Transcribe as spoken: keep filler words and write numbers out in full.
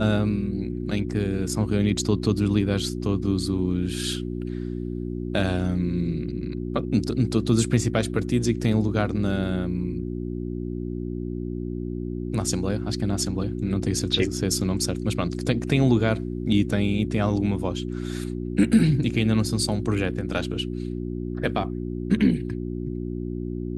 um, em que são reunidos to- todos os líderes de todos os, um, to- to- todos os principais partidos e que têm lugar na, na Assembleia, acho que é na Assembleia, não tenho certeza Sim. se é esse o nome certo, mas pronto, que tem, que tem um lugar e tem, e tem alguma voz e que ainda não são só um projeto, entre aspas. Epá.